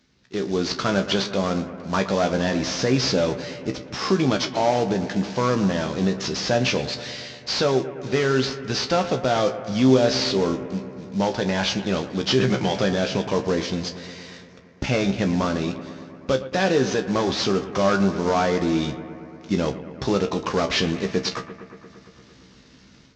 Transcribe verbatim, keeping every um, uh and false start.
it was kind of just on Michael Avenatti's say-so. It's pretty much all been confirmed now in its essentials. So there's the stuff about U S or multinational, you know, legitimate multinational corporations paying him money, but that is at most sort of garden variety, you know, political corruption if it's